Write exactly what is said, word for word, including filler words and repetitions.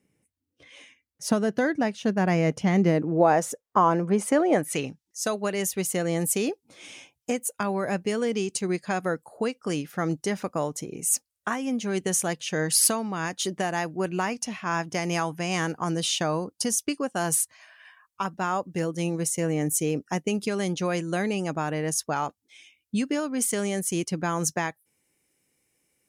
So the third lecture that I attended was on resiliency. So what is resiliency? It's our ability to recover quickly from difficulties. I enjoyed this lecture so much that I would like to have Danielle Van on the show to speak with us about building resiliency. I think you'll enjoy learning about it as well. You build resiliency to bounce back